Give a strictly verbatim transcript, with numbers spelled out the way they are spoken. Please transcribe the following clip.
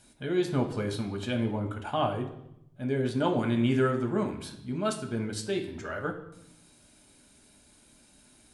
There is no place in which anyone could hide, and there is no one in either of the rooms. You must have been mistaken, driver.